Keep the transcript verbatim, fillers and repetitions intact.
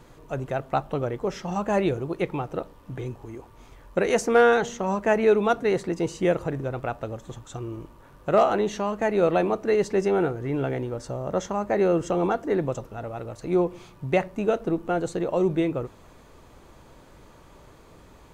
अधिकार प्राप्त गरेको सहकारीहरूको एकमात्र बैंक हो यो र यसमा सहकारीहरू मात्र यसले चाहिँ शेयर खरिद गर्न प्राप्त गर्न सक्छन् र अनि सहकारीहरूलाई मात्र यसले चाहिँ ऋण लगानी गर्छ र सहकारीहरूसँग मात्र यसले बचत कारोबार गर्छ। यो व्यक्तिगत रूपमा जसरी अरू बैंकहरू